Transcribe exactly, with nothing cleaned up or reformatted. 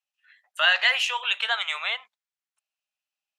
فجالي شغل كده من يومين،